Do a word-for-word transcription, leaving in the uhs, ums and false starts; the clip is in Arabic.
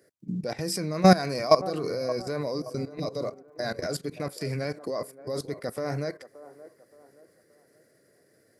بحيث ان انا يعني اقدر آه، زي ما قلت ان انا اقدر يعني اثبت نفسي هناك وأف- واثبت كفاءة هناك.